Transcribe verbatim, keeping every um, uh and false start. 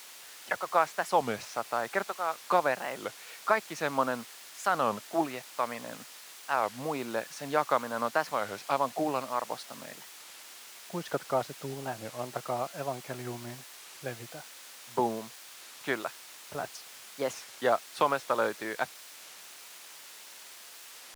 jakakaa sitä somessa tai kertokaa kavereille. Kaikki semmonen sanan kuljettaminen ää, muille, sen jakaminen on tässä vaiheessa aivan kullan arvosta meille. Kuiskatkaa se tuuleen ja antakaa evankeliumin levitä. Boom. Kyllä. Plats. Yes. Ja somesta löytyy